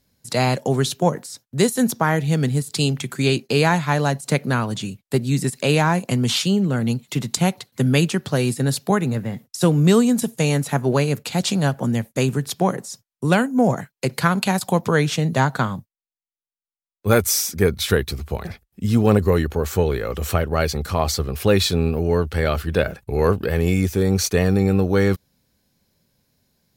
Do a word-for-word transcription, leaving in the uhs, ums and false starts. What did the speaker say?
dad over sports. This inspired him and his team to create A I Highlights technology that uses A I and machine learning to detect the major plays in a sporting event, so millions of fans have a way of catching up on their favorite sports. Learn more at Comcast Corporation dot com. Let's get straight to the point. You want to grow your portfolio to fight rising costs of inflation or pay off your debt, or anything standing in the way of